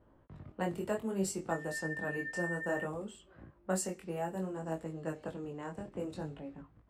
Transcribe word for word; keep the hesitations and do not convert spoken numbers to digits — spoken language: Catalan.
L'entitat municipal descentralitzada d'Arós va ser creada en una data indeterminada temps enrere.